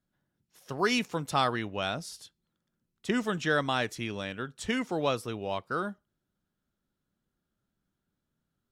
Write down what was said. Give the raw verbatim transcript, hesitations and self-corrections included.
three from Tyree West, two from Jeremiah T. Lander, two for Wesley Walker,